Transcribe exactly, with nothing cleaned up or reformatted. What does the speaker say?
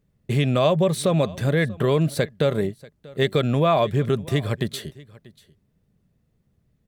ଏହି ନଅ ବର୍ଷ ମଧ୍ୟରେ ଡ୍ରୋନ୍ ସେକ୍ଟରରେ ଏକ ନୂଆ ଅଭିବୃଦ୍ଧି ଘଟିଛି ।